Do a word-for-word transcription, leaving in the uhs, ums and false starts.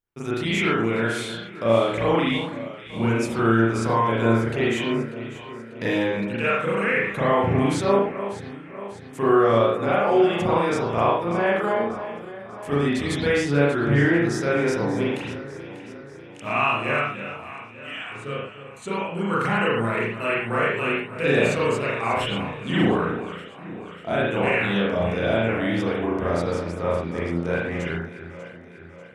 The t-shirt winners, uh, Cody wins for the song Identification, and Carl Peluso for uh, not only telling us about the macro, for the two spaces after a period, and sending us a link. Ah, yeah, yeah, yeah. So, so we were kind of right, like, right, like, yeah. So it's like optional. You were. I had no idea about that. I never used like word processing stuff and things of that nature.